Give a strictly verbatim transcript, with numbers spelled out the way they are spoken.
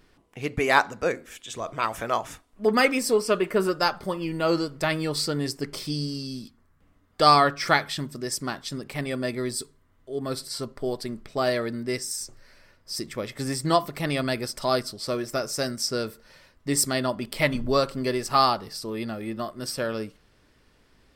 he'd be at the booth, just like mouthing off. Well, maybe it's also because at that point you know that Danielson is the key star attraction for this match and that Kenny Omega is almost a supporting player in this situation. Because it's not for Kenny Omega's title, so it's that sense of this may not be Kenny working at his hardest, or, you know, you're not necessarily...